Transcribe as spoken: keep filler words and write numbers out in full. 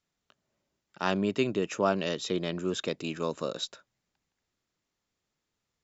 I am meeting Dequan at Saint andrew's Cathedral first